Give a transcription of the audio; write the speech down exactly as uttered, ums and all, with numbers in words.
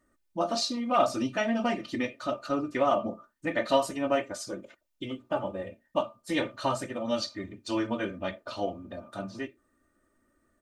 私は、そのにかいめのバイク決め、か買うときは、もう、前回川崎のバイクがすごい気に入ったので、まあ、次は川崎と同じく上位モデルのバイク買おうみたいな感じで